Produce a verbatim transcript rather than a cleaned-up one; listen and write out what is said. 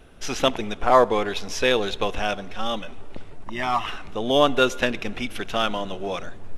This is something that powerboaters and sailors both have in common. Yeah, the lawn does tend to compete for time on the water.